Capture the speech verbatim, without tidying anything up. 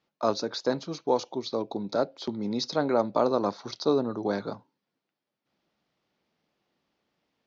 Els extensos boscos del comtat subministren gran part de la fusta de Noruega.